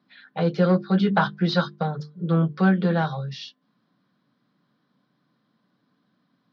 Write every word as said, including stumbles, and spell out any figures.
a été reproduit par plusieurs peintres, dont Paul Delaroche.